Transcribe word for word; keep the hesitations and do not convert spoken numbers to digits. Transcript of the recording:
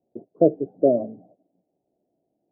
with precious stone.